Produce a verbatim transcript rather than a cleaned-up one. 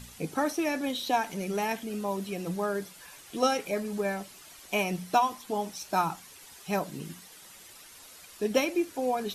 A person has been shot, and a laughing emoji, and the words blood everywhere and thoughts won't stop. Help me. The day before the